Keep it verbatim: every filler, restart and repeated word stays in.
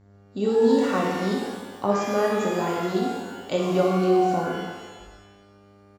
Yuni Hadi Osman Zailani and Yong Lew Foong